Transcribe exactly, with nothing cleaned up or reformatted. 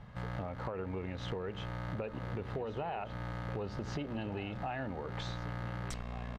uh, Carter Moving and Storage, but before that was the Seton and Lee Iron Works.